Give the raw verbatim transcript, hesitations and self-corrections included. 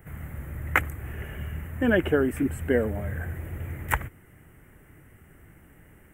And I carry some spare wire.